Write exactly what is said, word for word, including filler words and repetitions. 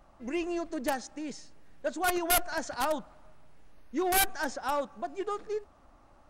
bring you to justice. That's why you want us out. You want us out, but you don't need